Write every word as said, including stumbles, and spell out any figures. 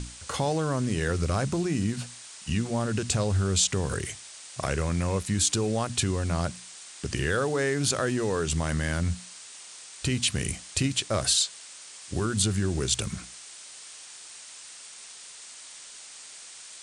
call her on the air that I believe you wanted to tell her a story. I don't know if you still want to or not, but the airwaves are yours, my man. Teach me, teach us, words of your wisdom.